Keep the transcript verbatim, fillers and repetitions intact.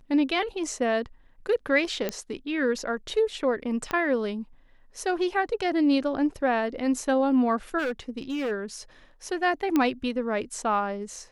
And again he said, "Good gracious, the ears are too short entirely." So he had to get a needle and thread and sew on more fur to the ears, so that they might be the right size.